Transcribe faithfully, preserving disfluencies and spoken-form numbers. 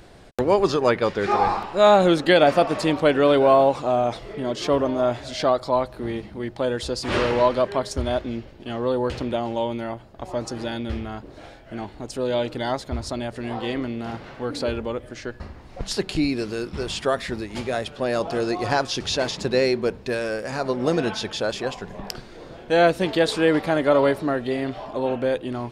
What was it like out there today? Uh, it was good. I thought the team played really well. Uh, you know, it showed on the shot clock. We we played our systems really well, got pucks to the net, and you know really worked them down low in their offensive end. And uh, you know that's really all you can ask on a Sunday afternoon game, and uh, we're excited about it for sure. What's the key to the the structure that you guys play out there? That you have success today, but uh, have a limited success yesterday. Yeah, I think yesterday we kind of got away from our game a little bit. You know,